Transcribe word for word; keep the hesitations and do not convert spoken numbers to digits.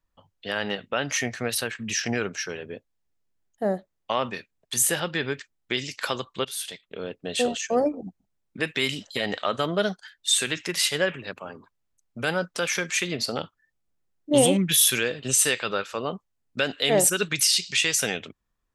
Yani ben çünkü mesela şimdi düşünüyorum şöyle bir. He. Abi bize abi böyle belli kalıpları sürekli öğretmeye Hı, çalışıyor. aynen. Ve belli yani adamların söyledikleri şeyler bile hep aynı. Ben hatta şöyle bir şey diyeyim sana. Ne? Uzun bir süre liseye kadar falan ben He. emizarı bitişik bir şey sanıyordum.